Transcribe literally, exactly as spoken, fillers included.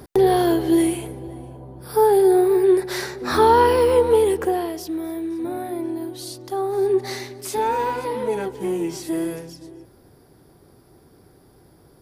Lovely, all alone, heart made of glass, my mind of stone, tear me to pieces.